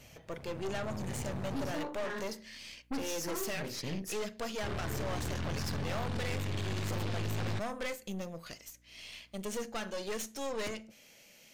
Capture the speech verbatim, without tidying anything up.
porque Vilamos inicialmente era deportes, eh, de surf, y después ya pasó a ser colección de hombres, y se focalizaron en hombres y no en mujeres. Entonces cuando yo estuve